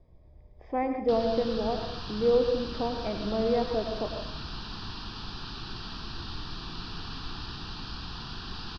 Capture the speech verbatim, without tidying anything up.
Frank Johnson Ward, Leo Hee Tong, and Maria Hertzog.